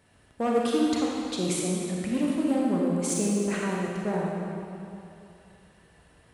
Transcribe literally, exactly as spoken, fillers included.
While the king talked with Jason, a beautiful young woman was standing behind the throne.